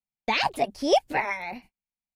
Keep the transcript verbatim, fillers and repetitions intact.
That's a keeper!